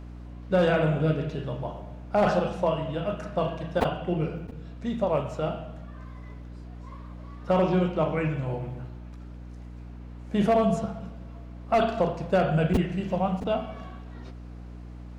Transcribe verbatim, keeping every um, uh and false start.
لا يعلم ذلك إلا الله. آخر إحصائية، أكثر كتاب طبع في فرنسا ترجمة الأربعين النووية في فرنسا. أكثر كتاب مبيع في فرنسا